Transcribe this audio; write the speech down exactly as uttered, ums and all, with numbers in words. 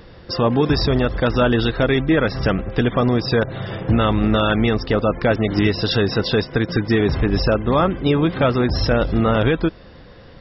Свабоды сёння адказалі жыхары Берасця. Тэлефануйце нам на менскі аўтаадказнік дзвесце шэсцьдзесят шэсць тридцать девять пятьдесят два і выказвайцеся на гэтую